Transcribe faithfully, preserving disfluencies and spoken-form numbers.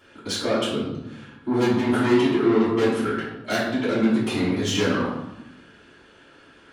a Scotsman, who had been created Earl of Bedford, acted under the king as general.